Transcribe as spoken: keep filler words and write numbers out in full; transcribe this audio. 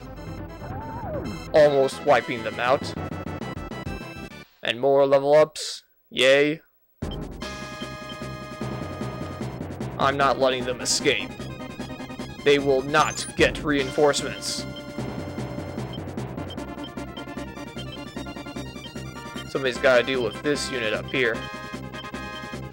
Almost wiping them out. And more level ups. Yay. I'm not letting them escape. They will not get reinforcements. Somebody's gotta deal with this unit up here.